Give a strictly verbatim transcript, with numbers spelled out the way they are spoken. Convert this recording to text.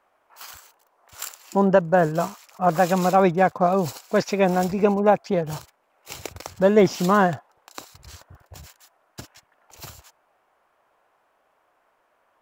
Mondo è bello, guarda che meraviglia qua, oh, questa che è un'antica mulattiera, bellissima, eh?